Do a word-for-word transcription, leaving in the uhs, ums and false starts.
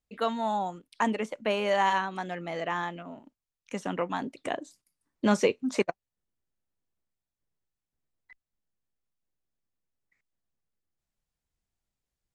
como Andrés Cepeda, Manuel Medrano, que son románticas. No sé, sí.